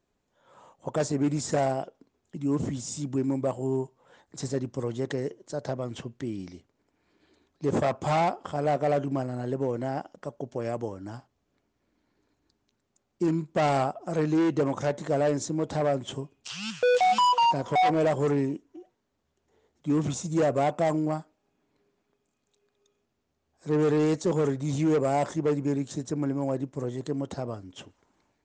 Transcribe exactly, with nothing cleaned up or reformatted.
go ka sebedisa diofisi boemong ba go ntshetsa diporojeke tsa Thabantsho pele. Lefapha ga la ka la dumalana le bona ka kopo ya bona, empa re le Democratic Alliance mo Thabantsho tla tlhokomela gore diofisi di a baakangwa, re be re etse gore di hiwe baagi ba di berekisetse molemong wa diporojeke mo Thabantsho.